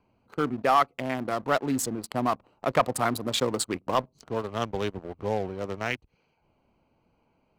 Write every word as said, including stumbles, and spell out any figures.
Kirby Dach and uh, Brett Leeson, who's come up a couple times on the show this week. Bob? Scored an unbelievable goal the other night.